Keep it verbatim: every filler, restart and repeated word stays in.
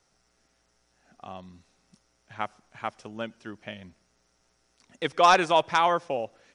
um, have, have to limp through pain. If God is all-powerful,